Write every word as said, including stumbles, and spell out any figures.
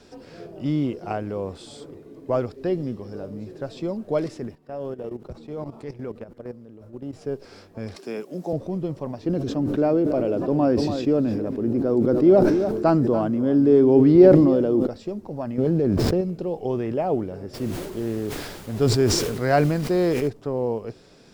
y a los cuadros técnicos de la administración cuál es el estado de la educación, qué es lo que aprenden los gurises, este, un conjunto de informaciones que son clave para la toma de decisiones de la política educativa, tanto a nivel de gobierno de la educación como a nivel del centro o del aula. Es decir, eh, entonces realmente esto...